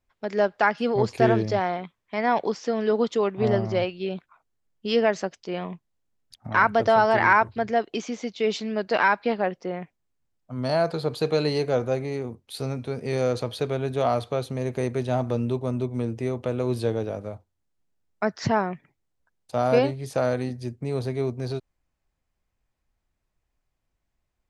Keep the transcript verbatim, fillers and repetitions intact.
मतलब ताकि वो उस ओके। तरफ जाए, है ना, उससे उन लोगों को चोट भी लग हाँ जाएगी। ये कर सकती हूँ। हाँ, आप कर बताओ, सकते अगर हो, आप कर सकते मतलब इसी सिचुएशन में हो, तो आप क्या करते हैं? हो। मैं तो सबसे पहले ये करता कि सुन तो ये सबसे पहले जो आसपास मेरे कहीं पे जहाँ बंदूक बंदूक मिलती है वो पहले उस जगह जाता। अच्छा। फिर? सारी की सारी जितनी हो सके उतने से